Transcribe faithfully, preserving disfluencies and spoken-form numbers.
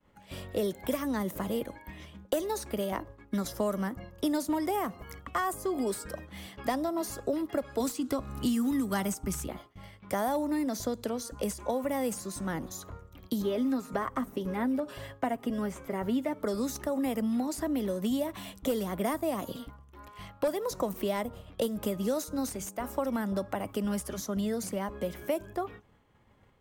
el gran alfarero. Él nos crea, nos forma y nos moldea a su gusto, dándonos un propósito y un lugar especial. Cada uno de nosotros es obra de sus manos y Él nos va afinando para que nuestra vida produzca una hermosa melodía que le agrade a Él. Podemos confiar en que Dios nos está formando para que nuestro sonido sea perfecto